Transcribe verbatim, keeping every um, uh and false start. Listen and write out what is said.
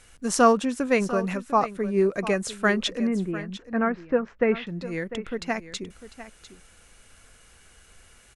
The soldiers of England have fought for you against French and Indians and are still stationed here to protect you.